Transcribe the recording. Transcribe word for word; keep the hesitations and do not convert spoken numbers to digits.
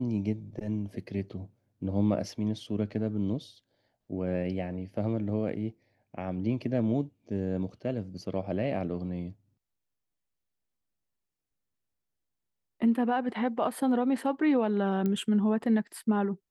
عجبني جدا فكرته ان هم قاسمين الصورة كده بالنص، ويعني فاهمة اللي هو ايه، عاملين كده مود آه، مختلف بصراحة لايق على الأغنية. انت بقى بتحب اصلا رامي صبري ولا مش من هواة انك تسمع له؟